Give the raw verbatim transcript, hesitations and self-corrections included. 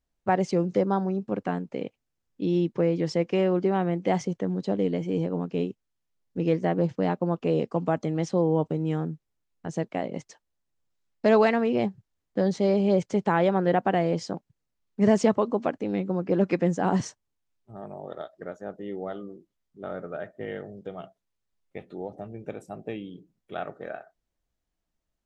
pareció un tema muy importante. Y pues yo sé que últimamente asiste mucho a la iglesia y dije como que Miguel tal vez pueda como que compartirme su opinión acerca de esto. Pero bueno, Miguel, entonces este estaba llamando era para eso. Gracias por compartirme como que lo que pensabas. No, no, gra- gracias a ti. Igual, la verdad es que es un tema que estuvo bastante interesante y claro que da,